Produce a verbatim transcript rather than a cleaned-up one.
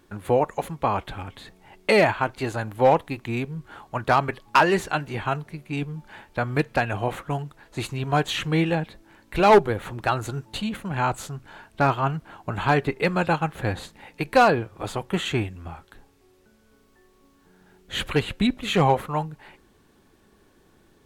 ein Wort offenbart hat. Er hat dir sein Wort gegeben und damit alles an die Hand gegeben, damit deine Hoffnung sich niemals schmälert. Glaube vom ganzen tiefen Herzen daran und halte immer daran fest, egal was auch geschehen mag. Sprich biblische Hoffnung